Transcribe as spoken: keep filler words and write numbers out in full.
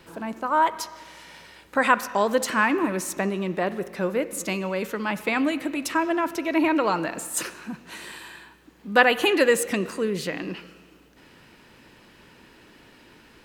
And I thought perhaps all the time I was spending in bed with COVID, staying away from my family, could be time enough to get a handle on this. But I came to this conclusion.